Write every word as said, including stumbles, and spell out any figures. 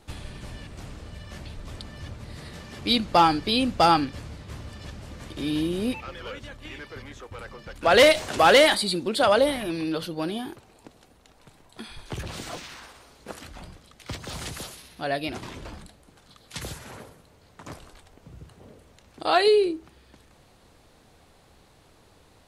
Pim pam, pim pam. Y... Vale, vale, así se impulsa, vale. Lo suponía. Vale, aquí no. ¡Ay!